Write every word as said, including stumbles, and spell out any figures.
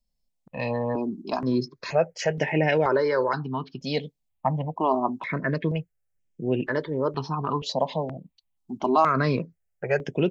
آه يعني امتحانات شد حيلها قوي عليا، وعندي مواد كتير. عندي بكره امتحان اناتومي، والاناتومي ماده صعبه قوي بصراحه، و- ومطلعه عينيا بجد. كليه